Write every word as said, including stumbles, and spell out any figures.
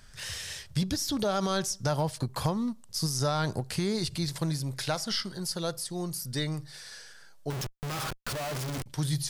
Wie bist du damals darauf gekommen, zu sagen, okay, ich gehe von diesem klassischen Installationsding und mache quasi Position